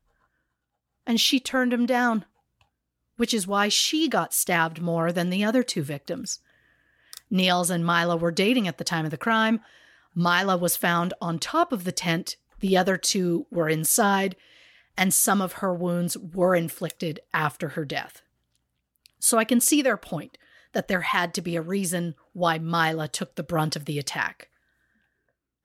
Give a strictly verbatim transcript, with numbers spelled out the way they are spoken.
And she turned him down, which is why she got stabbed more than the other two victims. Niels and Mila were dating at the time of the crime. Mila was found on top of the tent. The other two were inside, and some of her wounds were inflicted after her death. So I can see their point, that there had to be a reason why Mila took the brunt of the attack.